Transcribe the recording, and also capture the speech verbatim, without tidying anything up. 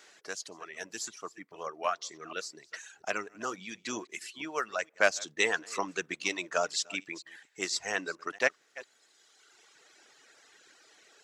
testimony, and this is for people who are watching or listening. I don't know, you do. If you were like Pastor Dan, from the beginning, God is keeping his hand and protect.